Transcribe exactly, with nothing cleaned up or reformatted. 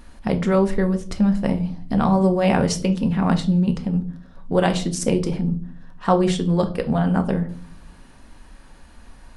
I drove here with Timothy, and all the way I was thinking how I should meet him, what I should say to him, how we should look at one another.